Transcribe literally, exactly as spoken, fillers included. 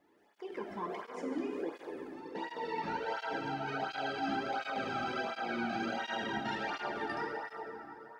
Think of font as a liquid.